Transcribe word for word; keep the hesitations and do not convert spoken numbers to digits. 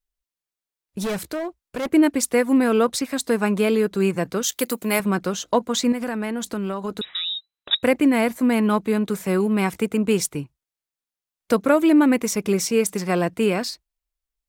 Γι' αυτό, πρέπει να πιστεύουμε ολόψυχα στο Ευαγγέλιο του Ύδατος και του Πνεύματος, όπως είναι γραμμένο στον Λόγο του. Πρέπει να έρθουμε ενώπιον του Θεού με αυτή την πίστη. Το πρόβλημα με τις εκκλησίες της Γαλατίας